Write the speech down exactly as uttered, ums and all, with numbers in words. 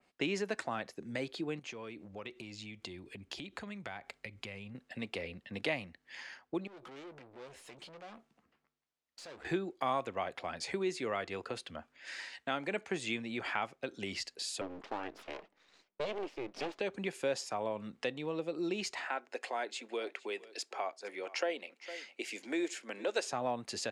These are the clients that make you enjoy what it is you do and keep coming back again and again and again. Wouldn't you agree it would be worth thinking about? So who are the right clients? Who is your ideal customer? Now, I'm going to presume that you have at least some clients here. Even if you just opened your first salon, then you will have at least had the clients you worked with as parts of your training. If you've moved from another salon to set